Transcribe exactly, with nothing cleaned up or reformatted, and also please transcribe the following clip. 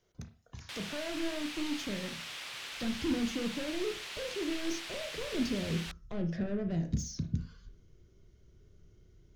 The program featured documentary reporting, interviews, and commentary on current events.